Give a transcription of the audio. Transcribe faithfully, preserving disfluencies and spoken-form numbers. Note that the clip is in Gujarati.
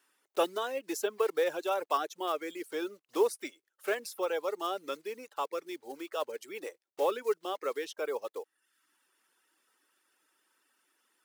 તન્નાએ ડિસેમ્બર બે હજાર પાંચમાં આવેલી ફિલ્મ દોસ્તી ફ્રેન્ડ્સ ફોરએવરમાં નંદિની થાપરની ભૂમિકા ભજવીને બોલિવૂડમાં પ્રવેશ કર્યો હતો.